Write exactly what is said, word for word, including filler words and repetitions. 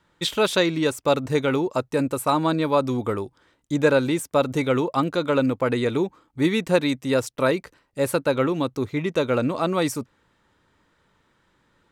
ಮಿಶ್ರ ಶೈಲಿಯ ಸ್ಪರ್ಧೆಗಳು ಅತ್ಯಂತ ಸಾಮಾನ್ಯವಾದವುಗಳು, ಇದರಲ್ಲಿ ಸ್ಪರ್ಧಿಗಳು ಅಂಕಗಳನ್ನು ಪಡೆಯಲು ವಿವಿಧ ರೀತಿಯ ಸ್ಟ್ರೈಕ್, ಎಸೆತಗಳು ಮತ್ತು ಹಿಡಿತಗಳನ್ನು ಅನ್ವಯಿಸುತ್ತಾರೆ.